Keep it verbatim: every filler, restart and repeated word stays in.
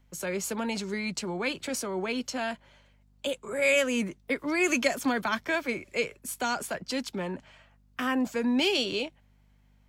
So if someone is rude to a waitress or a waiter, it really, it really gets my back up. It, it starts that judgment. And for me,